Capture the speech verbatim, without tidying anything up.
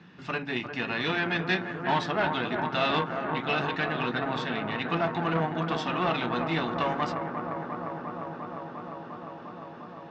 Frente de Izquierda. Y obviamente vamos a hablar con el diputado Nicolás del Caño, que lo tenemos en línea. Nicolás, ¿cómo le va? Un gusto saludarle. Buen día, Gustavo Massa.